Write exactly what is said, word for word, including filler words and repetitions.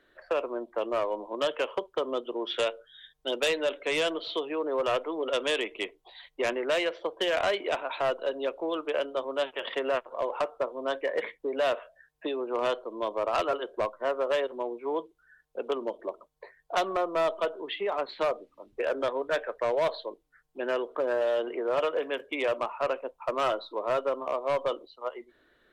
أكثر من تناغم. هناك خطة مدروسة بين الكيان الصهيوني والعدو الأمريكي، يعني لا يستطيع أي أحد أن يقول بأن هناك خلاف أو حتى هناك اختلاف في وجهات النظر على الإطلاق، هذا غير موجود بالمطلق. أما ما قد أشيع سابقا بأن هناك تواصل من الإدارة الأمريكية مع حركة حماس، وهذا ما أغاض الإسرائيليين